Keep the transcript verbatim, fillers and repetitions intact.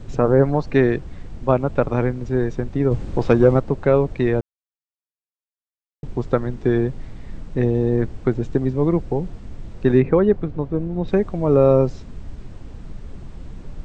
sabemos que van a tardar en ese sentido. O sea, ya me ha tocado que justamente eh, pues de este mismo grupo, que le dije, oye, pues nos vemos, no sé, como a las